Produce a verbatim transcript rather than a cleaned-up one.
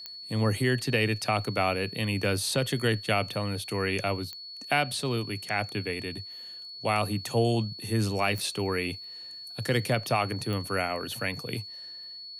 and we're here today to talk about it. And he does such a great job telling the story. I was absolutely captivated while he told his life story. I could have kept talking to him for hours, frankly.